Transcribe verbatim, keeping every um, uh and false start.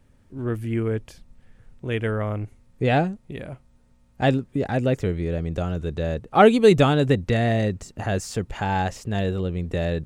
review it later on. Yeah? Yeah. I'd, yeah, I'd like to review it. I mean, Dawn of the Dead. Arguably, Dawn of the Dead has surpassed Night of the Living Dead